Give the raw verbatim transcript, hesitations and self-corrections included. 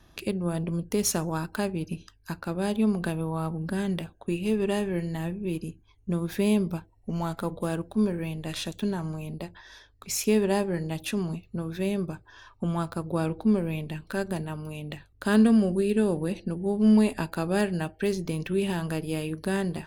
Edward Muteesa wa kabiri akaba ari omugabe wa Buganda kwiha ebiro abiri na bibiri Novemba omwaka gwa rukumi rwenda ashatu na mwenda kuhisya ebiro abiri na kimwe Novemba omwaka gwa rukumi rwenda nkaaga na mwenda kandi omu bwire obwe nibwo bumwe akaba ari na President w'ihanga rya Uganda